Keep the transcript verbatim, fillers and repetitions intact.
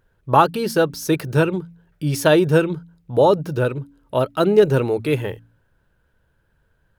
बाकी सब सिख धर्म, ईसाई धर्म, बौद्ध धर्म और अन्य धर्मों के हैं।